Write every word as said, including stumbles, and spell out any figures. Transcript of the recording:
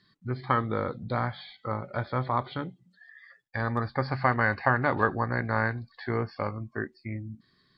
this time the dash uh, S S option, and I'm going to specify my entire network one ninety-nine dot two dot seven dot thirteen